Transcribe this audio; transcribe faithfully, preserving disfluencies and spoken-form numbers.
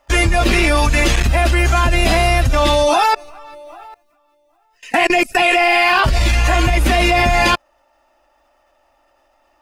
In the building, everybody hands go up, and they stay there, and they say yeah.